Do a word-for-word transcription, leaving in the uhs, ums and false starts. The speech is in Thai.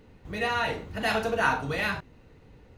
ไม่ได้ถ้าได้เขาจะมาด่ากูไหมอะ